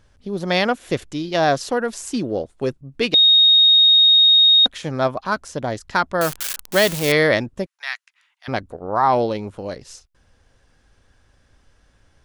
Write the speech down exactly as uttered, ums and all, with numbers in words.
He was a man of fifty, a sort of sea wolf with big production of oxidized copper, red hair and thick neck, and a growling voice.